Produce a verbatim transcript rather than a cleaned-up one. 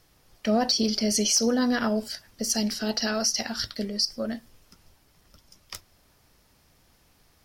Dort hielt er sich so lange auf, bis sein Vater aus der Acht gelöst wurde.